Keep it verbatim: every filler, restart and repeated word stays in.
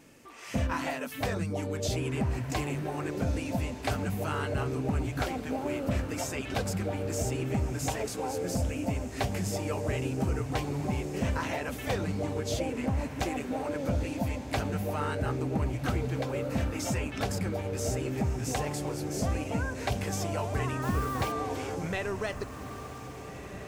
I had a feeling you were cheating, didn't want to believe it. Come to find I'm the one you're creeping with. They say looks can be deceiving, the sex was misleading, cause he already put a ring on it. I had a feeling you were cheating, didn't want to believe it. Come to find I'm the one you're creeping with. They say looks can be deceiving, the sex was misleading, cause he already put a ring on it. Met her at the